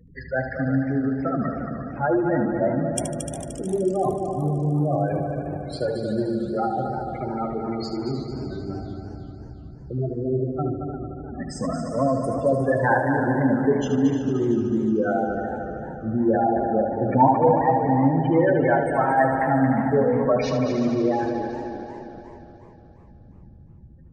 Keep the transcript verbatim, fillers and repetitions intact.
Is that coming through the summer? How you been, Ben? All right, all right. So you lose that, come out with these seasons. Another really fun. Excellent. Well, it's a pleasure to have you. We're going to pitch you through the, uh, the, uh, the, the gauntlet at the end here. We got five kind of important questions in the end.